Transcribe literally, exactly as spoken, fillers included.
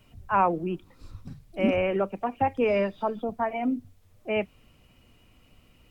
a huit. El eh, que passa que sols ho farem eh,